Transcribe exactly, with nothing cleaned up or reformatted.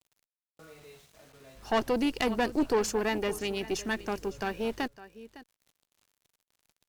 Hatodik, egyben utolsó rendezvényét is megtartotta a héten.